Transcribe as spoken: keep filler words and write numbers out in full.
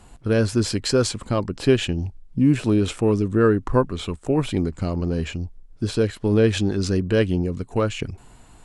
But as this excessive competition usually is for the very purpose of forcing the combination, this explanation is a begging of the question.